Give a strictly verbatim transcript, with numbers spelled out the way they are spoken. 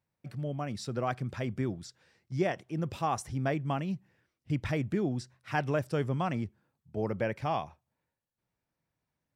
make more money so that I can pay bills. Yet in the past, he made money, he paid bills, had leftover money, bought a better car.